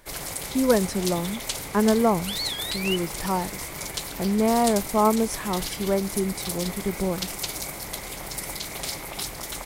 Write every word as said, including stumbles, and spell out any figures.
He went along and along till he was tired, and near a farmer's house he went into wanted a boy.